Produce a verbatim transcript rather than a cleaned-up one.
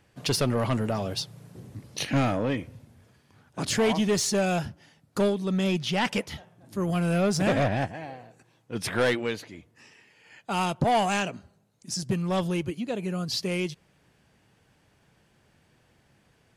just under one hundred dollars. Golly. I'll trade you this uh, gold lame jacket for one of those. Huh? That's great whiskey. Uh, Paul, Adam, this has been lovely, but you got to get on stage.